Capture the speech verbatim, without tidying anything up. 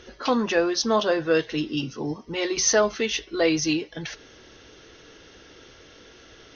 Konjo is not overtly evil, merely selfish, lazy, and